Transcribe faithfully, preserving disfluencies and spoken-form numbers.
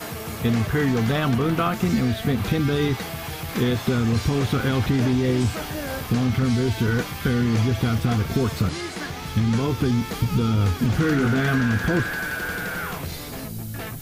in Imperial Dam boondocking, and we spent ten days at uh, La Posa L T V A long-term visitor area just outside of Quartzsite. And both the, the Imperial Dam and La Posa